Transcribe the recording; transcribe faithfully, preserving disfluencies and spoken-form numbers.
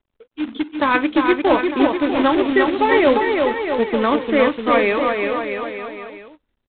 e que sabe que ficou. Isso não ser só eu. Porque não ser só eu,